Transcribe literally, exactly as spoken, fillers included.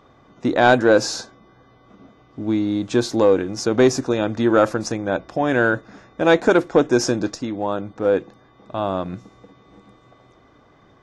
the address we just loaded. And so basically I'm dereferencing that pointer, and I could have put this into T one, but um,